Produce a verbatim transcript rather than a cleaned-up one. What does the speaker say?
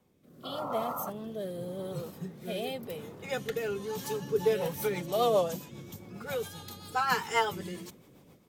Ain't that some love? Hey, baby. You gotta put that on YouTube, put that yes, on Facebook. Lord. Crystal, five Avenue.